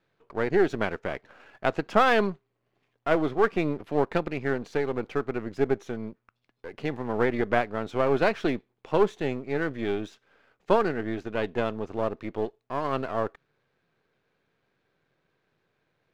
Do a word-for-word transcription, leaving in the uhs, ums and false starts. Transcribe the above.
right here, as a matter of fact. At the time, I was working for a company here in Salem, Interpretive Exhibits, and came from a radio background, so I was actually posting interviews, phone interviews that I'd done with a lot of people on our